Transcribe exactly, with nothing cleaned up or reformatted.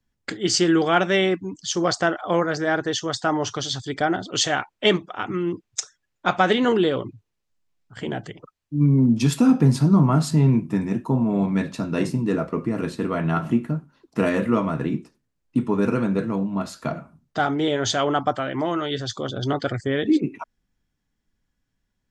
Y si en lugar de subastar obras de arte subastamos cosas africanas, o sea, em- am- apadrina un león, imagínate. Mm, Yo estaba pensando más en tener como merchandising de la propia reserva en África, traerlo a Madrid y poder revenderlo aún más caro. También, o sea, una pata de mono y esas cosas, ¿no te refieres? Sí,